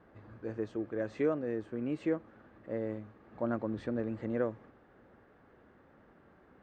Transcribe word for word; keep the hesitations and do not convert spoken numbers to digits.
desde su creación, desde su inicio, eh, con la conducción del ingeniero